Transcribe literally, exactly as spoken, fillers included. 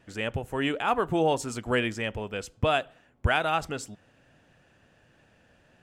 example for you. Albert Pujols is a great example of this, but Brad Ausmus